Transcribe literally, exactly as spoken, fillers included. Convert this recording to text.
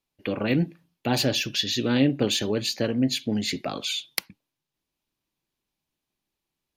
Torrent passa successivament pels següents termes municipals.